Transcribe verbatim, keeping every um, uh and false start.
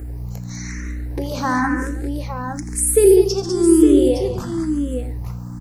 We have we have silly chili.